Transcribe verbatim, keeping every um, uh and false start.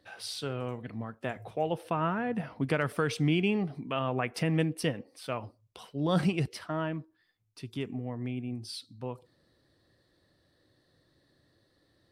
So we're going to mark that qualified. We got our first meeting uh, like ten minutes in. So plenty of time to get more meetings booked.